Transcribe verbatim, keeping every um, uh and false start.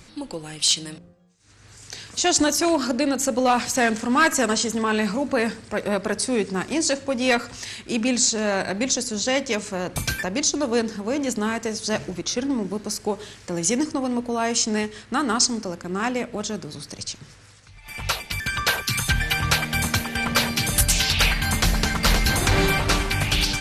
Миколаївщини. Що ж, на цю годину це була вся інформація. Наші знімальні групи працюють на інших подіях. І більше, більше сюжетів та більше новин ви дізнаєтесь вже у вечірньому випуску телевізійних новин Миколаївщини на нашому телеканалі. Отже, до зустрічі.